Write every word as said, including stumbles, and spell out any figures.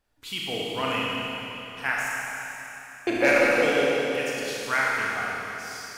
People running past. And Adam Cole gets distracted by this.